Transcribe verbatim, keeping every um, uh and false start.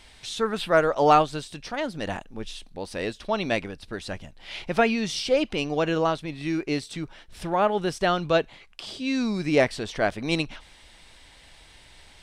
service router allows us to transmit at, which we'll say is twenty megabits per second. If I use shaping, what it allows me to do is to throttle this down but cue the excess traffic, meaning